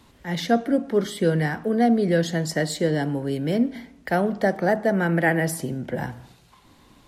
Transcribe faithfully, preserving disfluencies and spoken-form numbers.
Això proporciona una millor sensació de moviment que un teclat de membrana simple.